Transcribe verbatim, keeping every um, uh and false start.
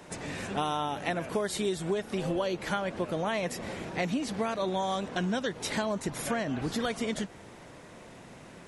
Uh, and, of course, he is with the Hawaii Comic Book Alliance, and he's brought along another talented friend. Would you like to introduce...